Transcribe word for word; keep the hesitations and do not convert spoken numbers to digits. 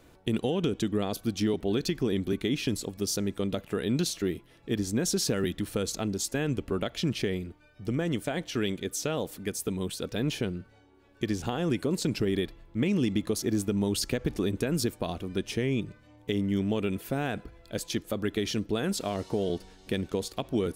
In order to grasp the geopolitical implications of the semiconductor industry, it is necessary to first understand the production chain. The manufacturing itself gets the most attention. It is highly concentrated, mainly because it is the most capital-intensive part of the chain. A new modern fab, as chip fabrication plants are called, can cost upwards